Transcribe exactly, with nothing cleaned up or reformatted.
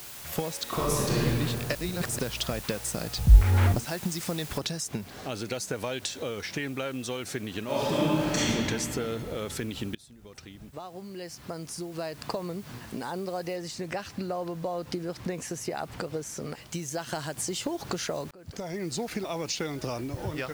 Forst kontinuierlich der Streit derzeit. Was halten Sie von den Protesten? Also, dass der Wald äh, stehen bleiben soll, finde ich in Ordnung. Die Proteste äh, finde ich ein bisschen übertrieben. Warum lässt man es so weit kommen? Ein anderer, der sich eine Gartenlaube baut, die wird nächstes Jahr abgerissen. Die Sache hat sich hochgeschaukelt. Da hängen so viele Arbeitsstellen dran. Und ja.